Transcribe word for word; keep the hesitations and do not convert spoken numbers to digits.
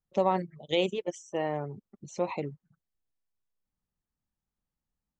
طبعا غالي، بس بس هو حلو.